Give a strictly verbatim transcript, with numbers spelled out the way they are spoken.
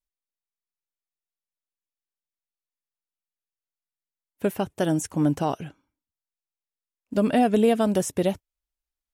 Författarens kommentar. De överlevandes berättelser